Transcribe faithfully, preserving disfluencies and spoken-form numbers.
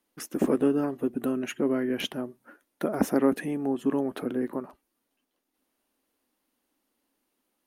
استعفا دادم و به دانشگاه برگشتم تا اثرات این موضوع رو مطالعه کنم.